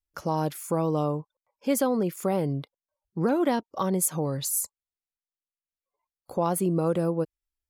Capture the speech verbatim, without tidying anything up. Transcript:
Claude Frollo, his only friend, rode up on his horse. Quasimodo